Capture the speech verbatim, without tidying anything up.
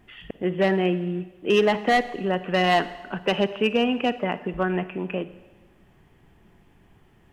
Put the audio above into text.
zenei életet, illetve a tehetségeinket, tehát hogy van nekünk egy